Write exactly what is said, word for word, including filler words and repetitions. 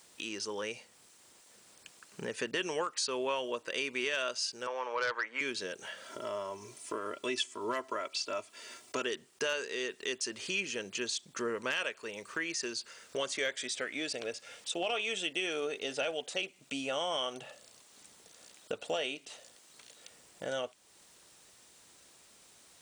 easily. And if it didn't work so well with the A B S, no one would ever use it, um, for at least for rep wrap stuff. But it does it its adhesion just dramatically increases once you actually start using this. So what I'll usually do is I will tape beyond the plate, and I'll